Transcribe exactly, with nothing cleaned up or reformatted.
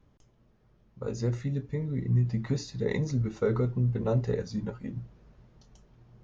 Weil sehr viele Pinguine die Küste der Insel bevölkerten, benannte er sie nach ihnen.